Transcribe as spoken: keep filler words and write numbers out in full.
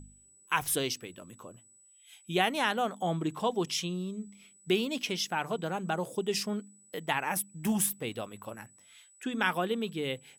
افزایش پیدا میکنه. یعنی الان آمریکا و چین بین کشورها دارن برای خودشون در اصل دوست پیدا میکنن. توی مقاله میگه